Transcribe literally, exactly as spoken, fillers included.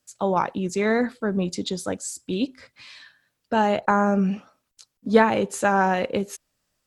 a lot easier for me to just like speak. But um, yeah, it's uh, it's